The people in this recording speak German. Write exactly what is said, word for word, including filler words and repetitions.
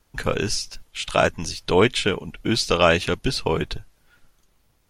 ist, streiten sich Deutsche und Österreicher bis heute.